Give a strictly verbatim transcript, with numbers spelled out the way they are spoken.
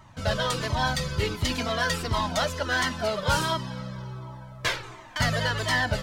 Pas dans mes bras, une fille qui m'enlace et m'embrasse comme un cobra.